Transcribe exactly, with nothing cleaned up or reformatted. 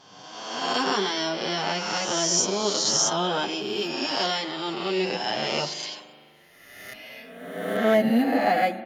takana ja, ja aikalaisessa muutoksessa ollaan, niin minkälainen on, on nykypäivän johtaja? Nykypäivän